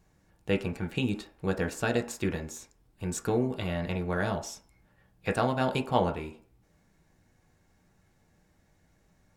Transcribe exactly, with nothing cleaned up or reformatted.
They can compete with their sighted students in school and anywhere else. It's all about equality.